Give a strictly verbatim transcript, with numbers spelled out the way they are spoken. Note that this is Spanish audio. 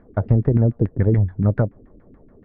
La gente no te cree, no te